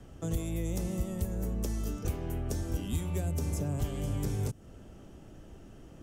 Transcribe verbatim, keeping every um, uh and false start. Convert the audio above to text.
money in, you got the time.